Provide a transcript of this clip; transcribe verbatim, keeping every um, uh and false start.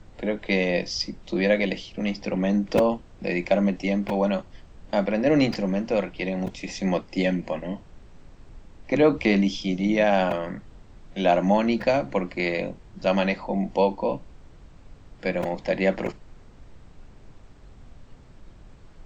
Creo que si tuviera que elegir un instrumento, dedicarme tiempo, bueno, aprender un instrumento requiere muchísimo tiempo, ¿no? Creo que elegiría la armónica porque ya manejo un poco, pero me gustaría